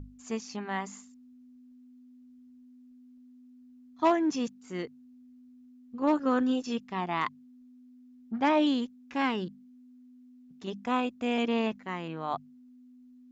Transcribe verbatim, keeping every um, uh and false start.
接します。本日ごごにじからだいいっかい議会定例会を